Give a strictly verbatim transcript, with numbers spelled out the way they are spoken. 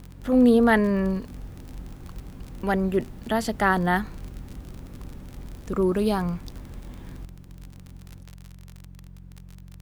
พรุ่งนี้มันวันหยุดราชการนะรู้หรือยัง